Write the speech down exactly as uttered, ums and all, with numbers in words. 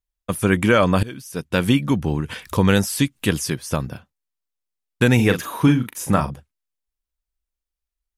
För det gröna huset där Viggo bor kommer en cykel susande. Den är helt sjukt snabb.